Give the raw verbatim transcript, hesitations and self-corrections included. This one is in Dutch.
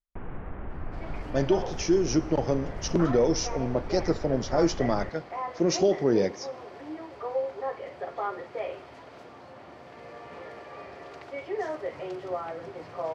Mijn dochtertje zoekt nog een schoenendoos om een maquette van ons huis te maken voor een schoolproject. Did you know that Angel Island is called